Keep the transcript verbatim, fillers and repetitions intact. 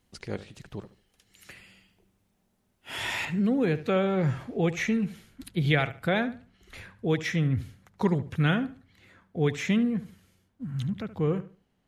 архитектуры? Ну, это очень ярко, очень крупно, очень ну, такое